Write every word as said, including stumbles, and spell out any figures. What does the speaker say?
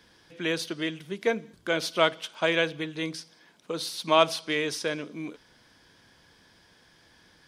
place to build. We can construct high-rise buildings for small space and